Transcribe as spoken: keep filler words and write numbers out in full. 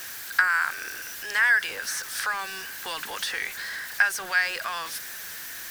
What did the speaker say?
um, narratives from World War Two as a way of